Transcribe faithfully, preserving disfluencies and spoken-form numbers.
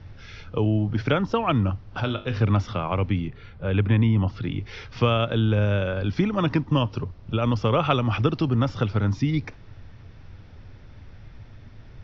وبفرنسا وعنا هلا اخر نسخه عربيه لبنانيه مصريه. فالفيلم انا كنت ناطره لانه صراحه لما حضرته بالنسخه الفرنسيه